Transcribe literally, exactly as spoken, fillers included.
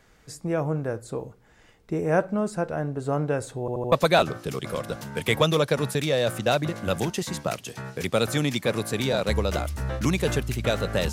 Jahrhundert so. Die Erdnuss hat einen besonders hohen... Pappagallo te lo ricorda, perché quando la carrozzeria è affidabile, la voce si sparge. Per riparazioni di carrozzeria a regola d'arte, l'unica certificata Tesla